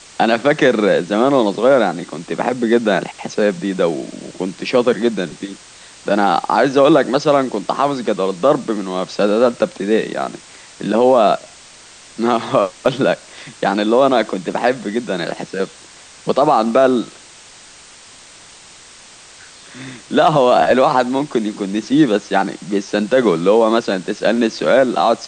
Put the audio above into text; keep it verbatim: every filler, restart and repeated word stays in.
انا فاكر زمان وانا صغير يعني كنت بحب جدا الحساب دي ده، وكنت شاطر جدا فيه. ده انا عايز اقول لك مثلا كنت حافظ جدول الضرب من وانا في سنه ثالثه ابتدائي يعني. اللي هو انا هقول لك، يعني اللي هو انا كنت بحب جدا الحساب. وطبعا بقى ال- لا، هو الواحد ممكن يكون نسيه، بس يعني بيستنتجه. اللي هو مثلا تسألني السؤال اقعد